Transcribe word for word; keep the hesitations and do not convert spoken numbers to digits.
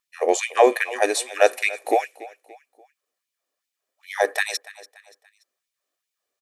عظيم أوي، كان واحد اسمه نات كينج كول، وواحد تاني